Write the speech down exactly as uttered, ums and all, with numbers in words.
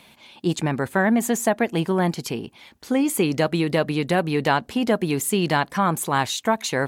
Each member firm is a separate legal entity. Please see w w w dot p w c dot com slash structure